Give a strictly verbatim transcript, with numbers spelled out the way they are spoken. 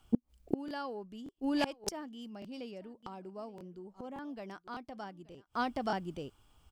ಊಲಾಓಬಿ ಹೆಚ್ಚಾಗಿ ಮಹಿಳೆಯರು ಆಡುವ ಒಂದು ಹೊರಾಂಗಣ ಆಟವಾಗಿದೆ ಆಟವಾಗಿದೆ